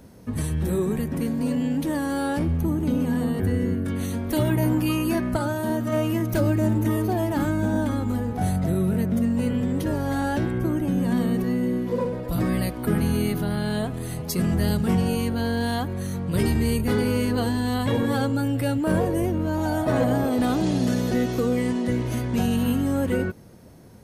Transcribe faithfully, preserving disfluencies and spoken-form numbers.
தூரத்தில் நின்றால் புரியாது, தொடங்கிய பாதையில் தொடர்ந்து வராமல் தூரத்தில் நின்றால் புரியாது. பவளக்குடியேவா சிந்தாமணியேவா மணிமேகலேவா மங்கமாலேவா, நான் ஒரு குழந்தை நீ ஒரு